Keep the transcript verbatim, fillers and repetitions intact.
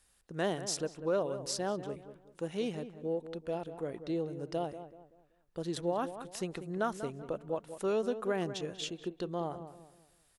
The man slept well and soundly, for he had walked about a great deal in the day. But his wife could think of nothing but what further grandeur she could demand.